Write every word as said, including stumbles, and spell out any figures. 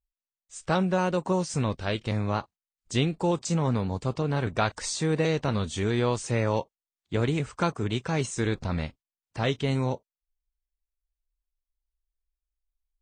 スタンダードコースの体験は、人工知能の元となる学習データの重要性を、より深く理解するため、体験を